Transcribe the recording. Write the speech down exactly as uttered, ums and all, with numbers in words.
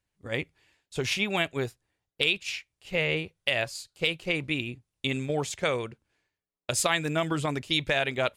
right? So she went with H K S K K B in Morse code, assigned the numbers on the keypad, and got